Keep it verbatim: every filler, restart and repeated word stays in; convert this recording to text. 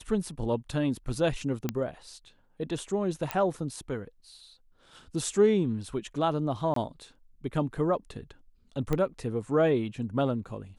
This principle obtains possession of the breast. It destroys the health and spirits. The streams which gladden the heart become corrupted and productive of rage and melancholy.